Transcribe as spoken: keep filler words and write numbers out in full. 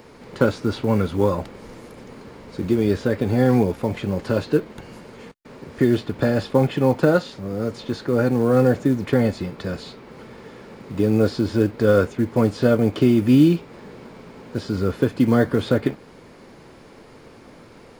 test this one as well. So give me a second here and we'll functional test it. It appears to pass functional test. Well, let's just go ahead and run her through the transient test. Again, this is at uh, three point seven K V. This is a fifty microsecond.